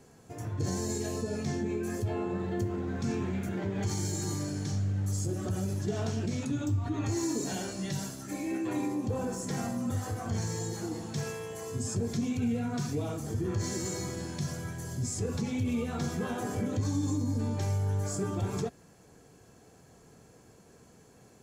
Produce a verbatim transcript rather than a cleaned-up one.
Banyak tertinggal dirimu. Sepanjang hidupku hanya ingin bersamamu di setiap waktu, di setiap waktu. Sepanjang